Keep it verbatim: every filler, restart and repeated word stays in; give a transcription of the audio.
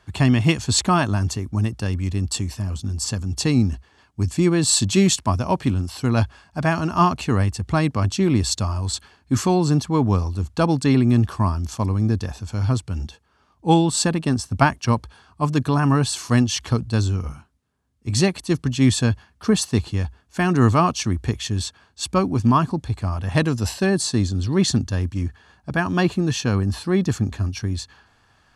became a hit for Sky Atlantic when it debuted in two thousand seventeen, with viewers seduced by the opulent thriller about an art curator played by Julia Stiles who falls into a world of double-dealing and crime following the death of her husband, all set against the backdrop of the glamorous French Côte d'Azur. Executive producer Chris Thickier, founder of Archery Pictures, spoke with Michael Pickard ahead of the third season's recent debut about making the show in three different countries